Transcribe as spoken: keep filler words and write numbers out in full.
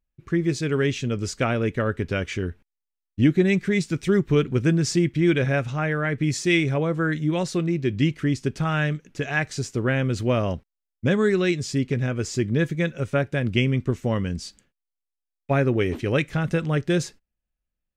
previous iteration of the Skylake architecture. You can increase the throughput within the C P U to have higher I P C, however, you also need to decrease the time to access the RAM as well. Memory latency can have a significant effect on gaming performance. By the way, if you like content like this,